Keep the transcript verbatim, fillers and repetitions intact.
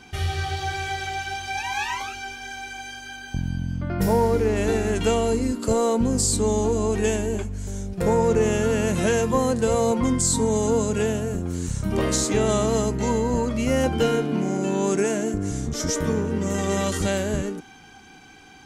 More daykamı sore, more hevalamın sore, başya gulye ben more, şuştuna xel.